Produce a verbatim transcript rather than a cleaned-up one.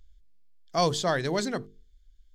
Oh, sorry, there wasn't a